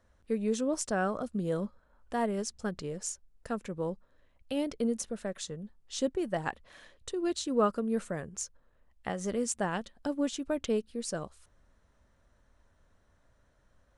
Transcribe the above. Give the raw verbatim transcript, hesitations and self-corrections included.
Your usual style of meal, that is plenteous, comfortable, and in its perfection, should be that to which you welcome your friends, as it is that of which you partake yourself.